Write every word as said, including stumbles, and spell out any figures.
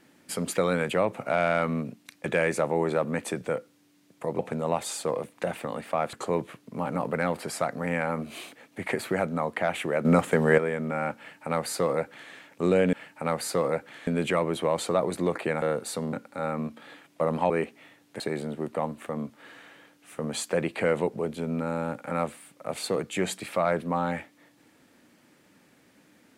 So I'm still in a job. Um, the days I've always admitted that probably up in the last sort of definitely five, the club might not have been able to sack me um, because we had no cash, we had nothing really, and uh, and I was sort of learning, and I was sort of in the job as well. So that was lucky, and uh, some. Um, but I'm happy the seasons we've gone from from a steady curve upwards, and uh, and I've I've sort of justified my